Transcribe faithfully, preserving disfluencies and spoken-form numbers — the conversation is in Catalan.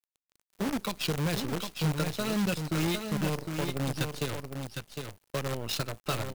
Un cop sotmesos, intentaren destruir l'organització, però s'adaptaren.